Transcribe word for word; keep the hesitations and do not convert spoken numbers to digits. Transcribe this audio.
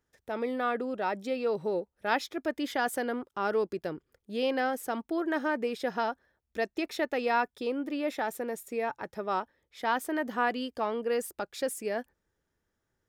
तमिळुनाडु राज्ययोः राष्ट्रपतिशासनम् आरोपितं, येन सम्पूर्णः देशः प्रत्यक्षतया केन्द्रीयशासनस्य अथवा शासनधारि काङ्ग्रेस् पक्षस्य